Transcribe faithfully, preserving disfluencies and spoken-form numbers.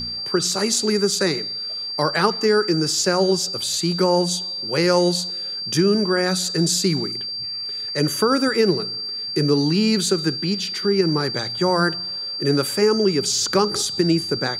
precisely the same, are out there in the cells of seagulls, whales, dune grass, and seaweed. And further inland, in the leaves of the beech tree in my backyard, and in the family of skunks beneath the back